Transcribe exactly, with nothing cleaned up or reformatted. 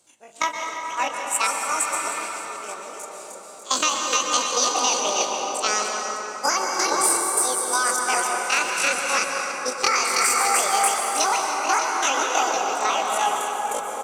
We're covering parts of South Boston, and at the end of every um, one piece is lost. There's after one because the story is, you know what, what are you going to retire? So